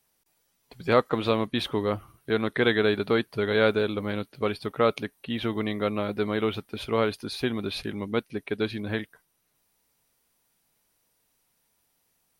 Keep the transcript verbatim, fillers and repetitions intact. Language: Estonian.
Ta pidi hakkama saama piskuga. Ei olnud kerge leida toitu ega jääda ellu, meenutab aristokraatlik kiisukuninganna ja tema ilusates rohelistes silmadesse ilmub mõtlik ja tõsine helk.